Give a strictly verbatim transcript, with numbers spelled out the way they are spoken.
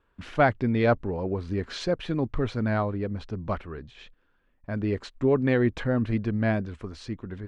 fact in the uproar was the exceptional personality of Mister Butteridge, and the extraordinary terms he demanded for the secret of